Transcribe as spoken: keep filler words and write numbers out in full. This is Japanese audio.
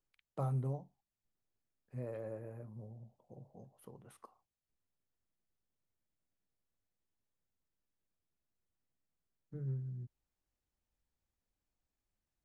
バンド。えー、もう、ほうほう、そうですか。うん。